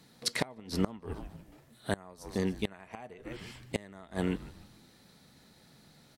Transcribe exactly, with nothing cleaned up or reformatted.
what's Calvin's number? And I was, and you know, I had it, and uh, and